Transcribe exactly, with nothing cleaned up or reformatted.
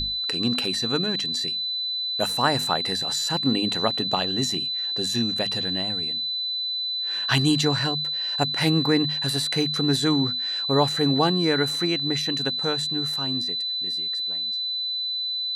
in case of emergency. The firefighters are suddenly interrupted by Lizzie, the zoo veterinarian. "I need your help. A penguin has escaped from the zoo. We're offering one year of free admission to the person who finds it," Lizzie explains.